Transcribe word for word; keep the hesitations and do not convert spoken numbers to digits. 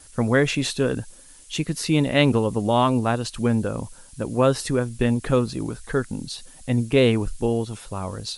From where she stood, she could see an angle of the long latticed window that was to have been cozy with curtains and gay with bowls of flowers.